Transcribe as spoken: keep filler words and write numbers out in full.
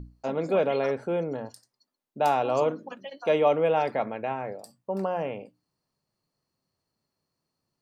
แล้วมันเกิดอะไรขึ้นน่ะด่าแล้วแกย้อนเวลากลับมาได้เหรอก็ไม่